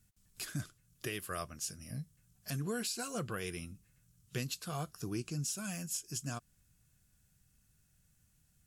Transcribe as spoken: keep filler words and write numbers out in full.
Dave Robinson here. And we're celebrating Bench Talk, The Week in Science is now